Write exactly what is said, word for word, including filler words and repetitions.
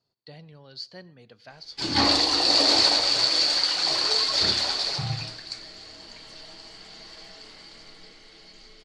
Daniel is then made a vassal.